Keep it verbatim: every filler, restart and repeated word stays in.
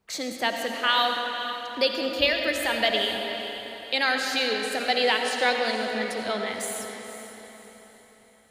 action steps of how they can care for somebody in our shoes, somebody that's struggling with mental illness.